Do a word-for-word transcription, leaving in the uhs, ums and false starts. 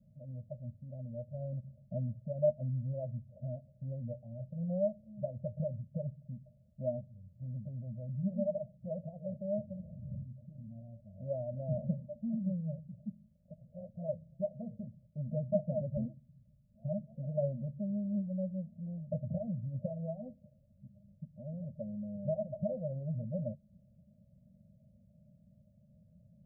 when you're fucking seat on the airplane and you stand up and you realize you can't feel your ass anymore. That it's a good ghost seat. Yeah. Do you know what that still part right there? Yeah, no. Yeah, this is it goes back all the time. Huh? Is it like a good thing you use whenever you at the plane? Do you stand your eyes? I don't understand, man. That's a terrible reason, isn't it?